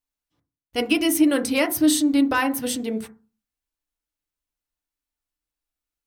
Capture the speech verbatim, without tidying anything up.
Dann geht es hin und her zwischen den beiden, zwischen dem